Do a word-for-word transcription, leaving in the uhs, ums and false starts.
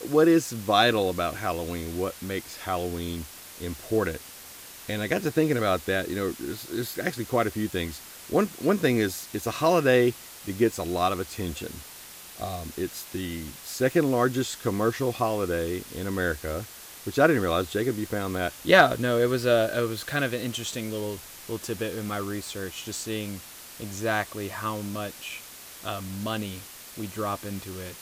what is vital about Halloween? What makes Halloween important? And I got to thinking about that. You know, there's, there's actually quite a few things. One one thing is it's a holiday that gets a lot of attention. Um, it's the second largest commercial holiday in America, which I didn't realize. Jacob, you found that? Yeah, no, it was a it was kind of an interesting little little tidbit in my research, just seeing exactly how much uh, money we drop into it.